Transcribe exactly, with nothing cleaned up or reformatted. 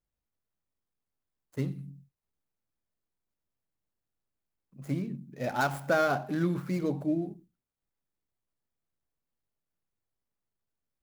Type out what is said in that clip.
¿sí? ¿Sí? Eh, hasta Luffy, Goku.